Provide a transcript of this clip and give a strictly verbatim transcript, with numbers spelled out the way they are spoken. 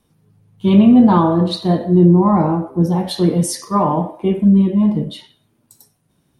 Gaining the knowledge that Nenora was actually a Skrull gave them the advantage.